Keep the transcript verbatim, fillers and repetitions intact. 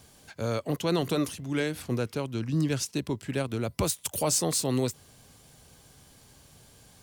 Euh, Antoine, Antoine Triboulet, fondateur de l'Université populaire de la post-croissance en Ouest.